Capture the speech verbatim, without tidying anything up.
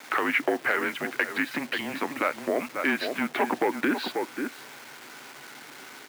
encourage all parents with existing teens on platform is to talk about this.